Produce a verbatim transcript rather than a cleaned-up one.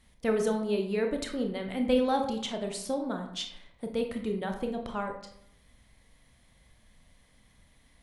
There was only a year between them, and they loved each other so much that they could do nothing apart.